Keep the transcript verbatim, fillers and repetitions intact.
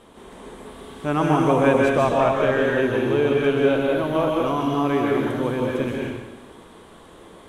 then I'm going to go ahead and stop right there and leave a little bit of that. You know what? No, I'm not either. I'm going to go ahead and finish it.